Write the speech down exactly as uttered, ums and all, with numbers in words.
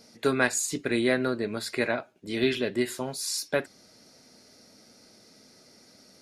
Tomás Cipriano de Mosquera dirige la défense patriotique.